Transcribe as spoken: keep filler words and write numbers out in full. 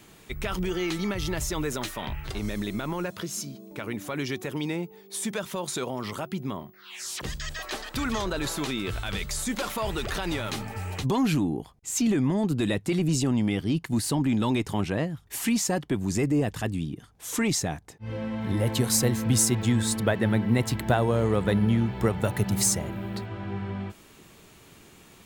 Carburer l'imagination des enfants. Et même les mamans l'apprécient, car une fois le jeu terminé, Super-Fort se range rapidement. Tout le monde a le sourire avec Super-Fort de Cranium. Bonjour. Si le monde de la télévision numérique vous semble une langue étrangère, FreeSat peut vous aider à traduire. FreeSat. Let yourself be seduced by the magnetic power of a new provocative scent.